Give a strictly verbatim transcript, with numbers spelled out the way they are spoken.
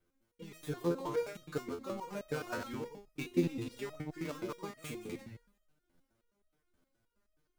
Il se reconvertit comme commentateur radio et télévision, puis en heure quotidienne.